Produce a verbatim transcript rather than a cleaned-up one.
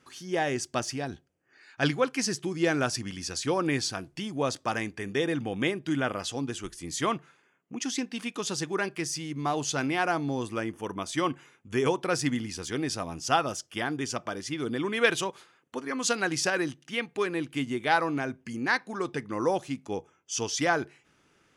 arqueología espacial. Al igual que se estudian las civilizaciones antiguas para entender el momento y la razón de su extinción, muchos científicos aseguran que si mausaneáramos la información de otras civilizaciones avanzadas que han desaparecido en el universo, podríamos analizar el tiempo en el que llegaron al pináculo tecnológico, social